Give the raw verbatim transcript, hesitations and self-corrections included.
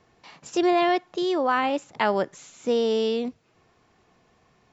Similarity wise, I would say